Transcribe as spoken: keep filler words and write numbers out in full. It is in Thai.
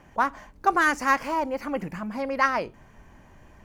ว่าก็มาช้าแค่นี้ทำไมถึงทำให้ไม่ได้